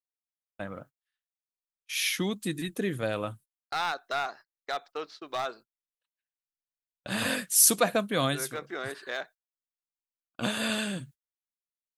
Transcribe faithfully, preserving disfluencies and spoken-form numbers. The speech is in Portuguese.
Lembra? Chute de trivela. Ah, tá. Capitão Tsubasa. Super campeões. Super campeões, é.